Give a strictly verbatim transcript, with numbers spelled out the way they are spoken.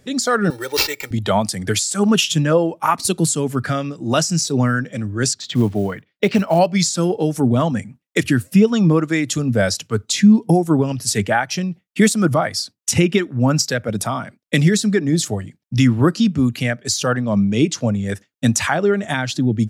Getting started in real estate can be daunting. There's so much to know, obstacles to overcome, lessons to learn, and risks to avoid. It can all be so overwhelming. If you're feeling motivated to invest, but too overwhelmed to take action, here's some advice. Take it one step at a time. And here's some good news for you. The Rookie Bootcamp is starting on May twentieth, and Tyler and Ashley will be